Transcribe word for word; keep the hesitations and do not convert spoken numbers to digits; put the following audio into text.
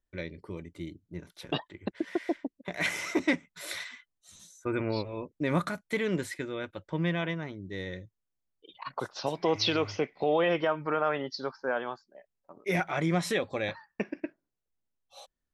ぐらいのクオリティになっちゃうっていう。そうでも、ね、分かってるんですけど、やっぱ止められないんで、いや、これ相当中毒性、公営ギャンブル並みに中毒性ありますね。多分。いや、ありますよ、これ。